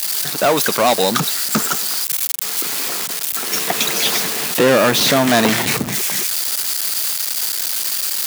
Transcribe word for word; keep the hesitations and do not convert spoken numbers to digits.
That was the problem. There are so many.